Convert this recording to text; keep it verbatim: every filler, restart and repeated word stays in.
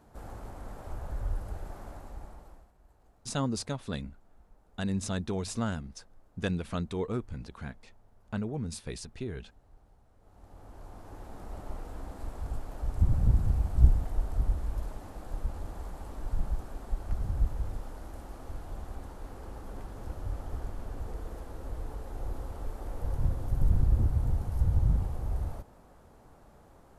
Sound the scuffling. An inside door slammed. Then the front door opened a crack, and a woman's face appeared.